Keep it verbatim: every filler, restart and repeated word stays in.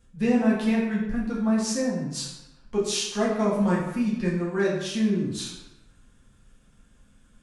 Then I can't repent of my sins, but strike off my feet in the red shoes.